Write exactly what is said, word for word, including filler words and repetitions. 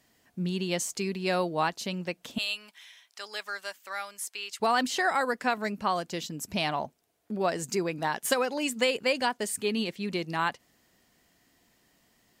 media studio watching the king deliver the throne speech. Well, I'm sure our recovering politicians panel was doing that. So at least they, they got the skinny if you did not.